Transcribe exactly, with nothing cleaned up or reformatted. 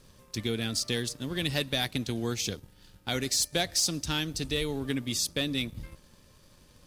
to go downstairs. And then we're going to head back into worship. I would expect some time today where we're going to be spending